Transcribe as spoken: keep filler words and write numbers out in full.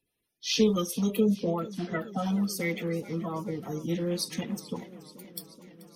She was looking forward to her final surgery involving a uterus transplant.